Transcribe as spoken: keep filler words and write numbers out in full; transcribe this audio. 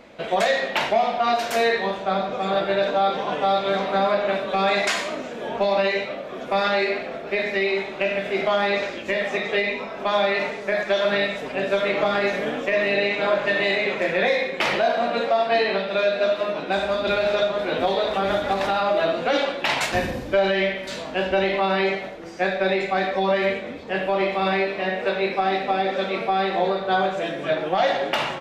Pode contaste, constante para veretar, constante on now at twenty-five, forty, five, fifty, ten fifty-five, ten sixty, five, ten seventy, ten seventy-five, ten eighty, now at ten eighty, ten eighty, eleven hundred, eleven hundred, eleven hundred, eleven hundred, hold it, minus come now, eleven hundred, ten thirty, ten thirty-five, ten thirty-five, forty, ten forty-five, ten seventy-five, five seventy-five, hold it now at ten seventy-five.